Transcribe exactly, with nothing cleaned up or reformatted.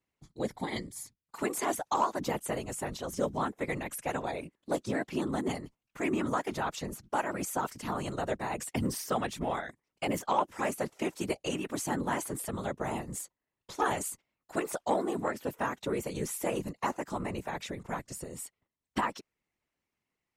with Quince. Quince has all the jet-setting essentials you'll want for your next getaway, like European linen, premium luggage options, buttery soft Italian leather bags, and so much more. And is all priced at fifty to eighty percent less than similar brands. Plus, Quince only works with factories that use safe and ethical manufacturing practices. Pack